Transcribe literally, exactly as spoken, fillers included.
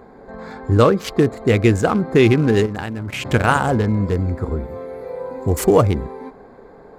leuchtet der gesamte Himmel in einem strahlenden Grün. Wo vorhin